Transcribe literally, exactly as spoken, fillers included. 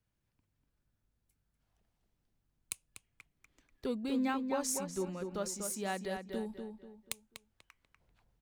Togbe nyakpɔ si dome tɔsisi aɖe to.